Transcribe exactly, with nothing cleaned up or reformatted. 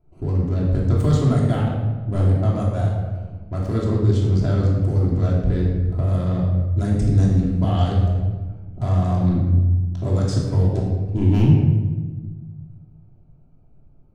for Brad Pitt. The first one I got, right? How about that? My first audition was Harrison Ford and Brad Pitt, uh, nineteen ninety-five. Um, Alexa Vogel. Mm-hmm.